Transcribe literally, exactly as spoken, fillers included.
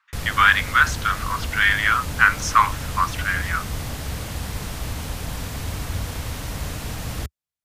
dividing Western Australia and South Australia.